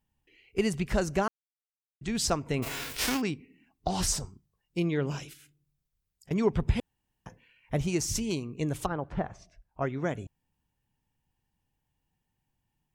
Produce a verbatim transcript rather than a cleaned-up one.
It is because God wants to do something truly awesome in your life. And you were prepared for that. And he is seeing in the final test, are you ready?